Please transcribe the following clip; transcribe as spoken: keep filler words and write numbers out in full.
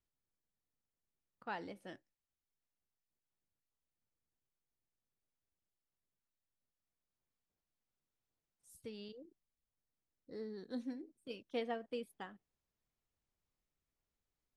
¿Cuáles son? Sí, l- ujú, sí, que es autista.